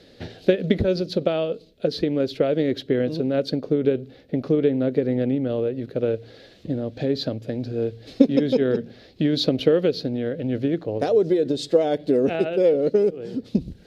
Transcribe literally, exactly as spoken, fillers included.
Because it's about a seamless driving experience, mm-hmm. and that's included, including not getting an email that you've got to, you know, pay something to use your use some service in your in your vehicle. That would be a distractor right uh, there.